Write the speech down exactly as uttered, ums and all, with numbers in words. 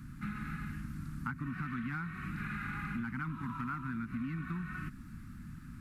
Ha cruzado ya la gran portalada del nacimiento